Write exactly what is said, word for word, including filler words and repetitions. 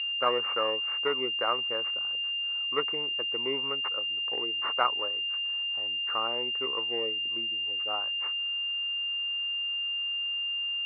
Balashov stood with downcast eyes, looking at the movements of Napoleon's stout legs and trying to avoid meeting his eyes.